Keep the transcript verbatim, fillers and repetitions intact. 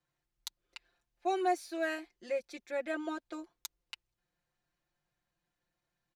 Ƒome sue le tsitre ɖe mɔto.